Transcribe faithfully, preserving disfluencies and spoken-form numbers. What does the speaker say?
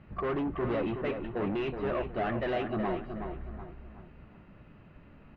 according to their effect or nature of the underlying amount.